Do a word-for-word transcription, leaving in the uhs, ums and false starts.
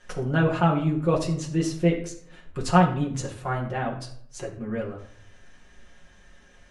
I'll know how you got into this fix, but I mean to find out, said Marilla.